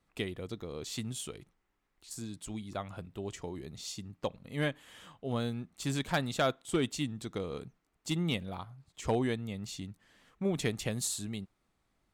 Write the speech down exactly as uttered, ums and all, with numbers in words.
给的这个薪水是足以让很多球员心动的。因为我们其实看一下最近这个今年啦，球员年薪目前前十名，